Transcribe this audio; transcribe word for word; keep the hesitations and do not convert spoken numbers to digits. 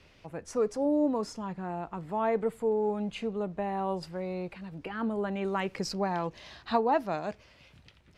of it. So it's almost like a, a vibraphone, tubular bells, very kind of gamelan-y like as well. However,